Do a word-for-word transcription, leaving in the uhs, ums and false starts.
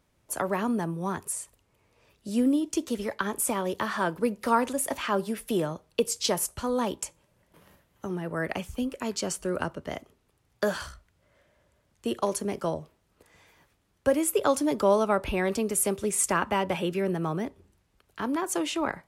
around them once. You need to give your Aunt Sally a hug regardless of how you feel. It's just polite. Oh my word, I think I just threw up a bit. Ugh. The ultimate goal. But is the ultimate goal of our parenting to simply stop bad behavior in the moment? I'm not so sure.